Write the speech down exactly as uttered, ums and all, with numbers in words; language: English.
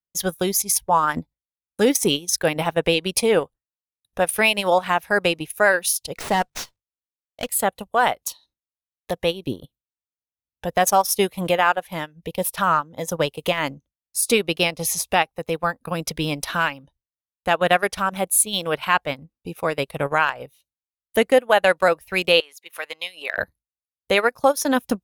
with Lucy Swan. Lucy's going to have a baby too. But Franny will have her baby first, except... Except what? The baby. But that's all Stu can get out of him because Tom is awake again. Stu began to suspect that they weren't going to be in time, that whatever Tom had seen would happen before they could arrive. The good weather broke three days before the new year. They were close enough to